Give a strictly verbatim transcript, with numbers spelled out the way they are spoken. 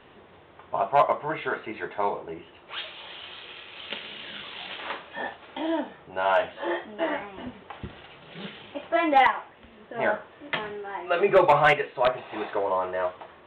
Well, I'm pretty sure it sees your toe at least. Nice. Nice. It's burned out. So Here. Let me go behind it so I can see what's going on now.